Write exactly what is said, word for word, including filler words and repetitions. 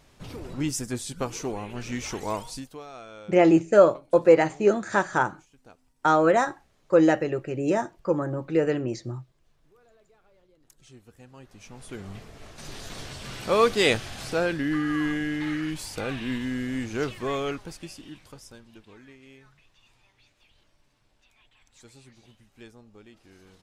Oui, c'était super chaud, hein. Moi j'ai eu chaud. Alors, si toi, euh, Realizó Operación Jaja, ahora con la peluquería como núcleo del mismo. J'ai vraiment été chanceux, hein. Ok, salut, salut, je vole parce que c'est ultra simple de voler. De toute façon, c'est beaucoup plus plaisant de voler que